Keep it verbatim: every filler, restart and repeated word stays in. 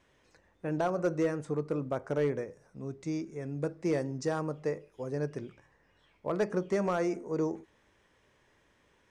രണ്ടാമത്തെ അധ്യായം സൂറത്തുൽ ബഖറയുടെ നൂറ്റി എൺപത്തി അഞ്ചാമത്തെ വചനത്തിൽ വളരെ കൃത്യമായി ഒരു